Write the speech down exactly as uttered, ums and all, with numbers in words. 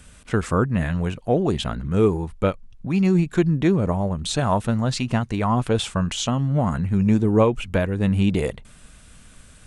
Sir Ferdinand was always on the move, but we knew he couldn't do it all himself unless he got the office from someone who knew the ropes better than he did.